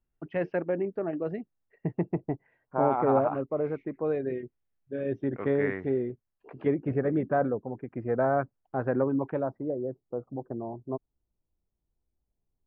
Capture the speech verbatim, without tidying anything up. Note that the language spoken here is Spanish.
Chester Bennington, algo así. Como que va más para ese tipo de, de, de decir que, Ok. que, que qui- quisiera imitarlo, como que quisiera hacer lo mismo que él hacía y eso, entonces como que no, no